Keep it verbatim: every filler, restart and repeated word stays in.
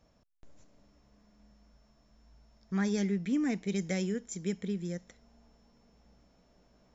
моя любимая передает тебе привет